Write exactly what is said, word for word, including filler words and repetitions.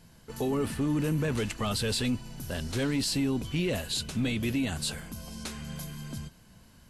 or food and beverage processing, then VeriSeal P S may be the answer.